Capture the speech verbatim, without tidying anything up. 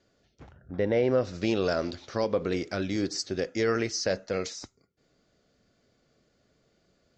The name of Vinland probably alludes to the early settlers.